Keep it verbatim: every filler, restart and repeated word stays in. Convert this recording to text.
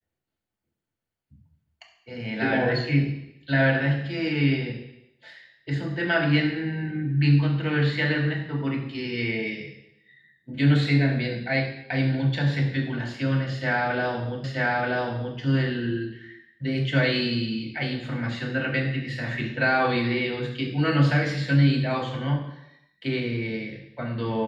Eh, la verdad es Digamos, que, la verdad es que es un tema bien, bien controversial, Ernesto, porque yo no sé también, hay, hay muchas especulaciones, se ha hablado mucho, se ha hablado mucho del, de hecho hay, hay información de repente que se ha filtrado, videos, que uno no sabe si son editados o no, que cuando